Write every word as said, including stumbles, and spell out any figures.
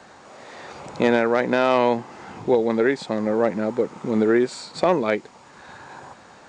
And uh, right now, well, when there is sun, or right now, but when there is sunlight,